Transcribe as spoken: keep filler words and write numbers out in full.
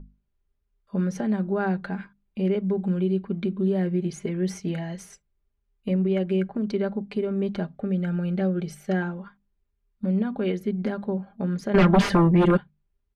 Omusana gwaka era ebbugumu liri ku diguli abiri Celsius. Embuyaga ekuntira ku kilomita kkumi na mwenda buli ssaawa. Mu nnaku eziddako omusana gusuubirwa.